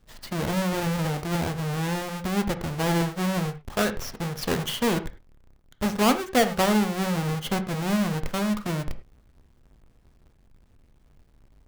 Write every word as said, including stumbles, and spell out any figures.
to emulate the idea of a man, be that the vital union of parts in a certain shape, as long as that vital union and shape remain in the concrete.